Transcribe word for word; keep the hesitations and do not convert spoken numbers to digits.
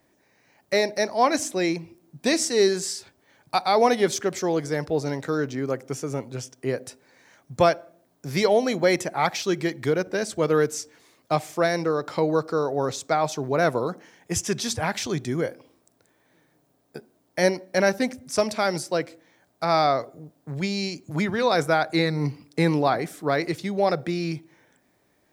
And and honestly, this is, I, I want to give scriptural examples and encourage you, like this isn't just it. But the only way to actually get good at this, whether it's a friend or a coworker or a spouse or whatever, is to just actually do it. And and I think sometimes like uh, we we realize that in in life, right? If you want to be